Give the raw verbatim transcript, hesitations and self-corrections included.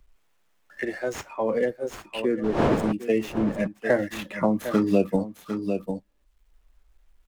It has, however, secured representation at parish council level.